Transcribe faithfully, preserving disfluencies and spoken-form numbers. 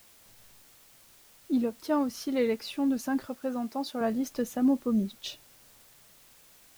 Il obtient aussi l'élection de cinq représentants sur la liste Samopomitch.